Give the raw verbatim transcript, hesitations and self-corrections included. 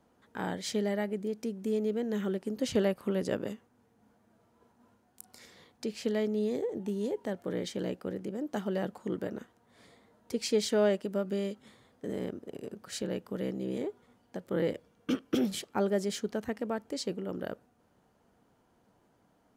আর সেলাইয়ের আগে দিয়ে টিক দিয়ে নেবেন, না হলে কিন্তু সেলাই খুলে যাবে। টিক সেলাই নিয়ে দিয়ে তারপরে সেলাই করে দিবেন, তাহলে আর খুলবে না। ঠিক শেষও একইভাবে সেলাই করে নিয়ে তারপরে আলগা যে সুতা থাকে বাড়তে সেগুলো আমরা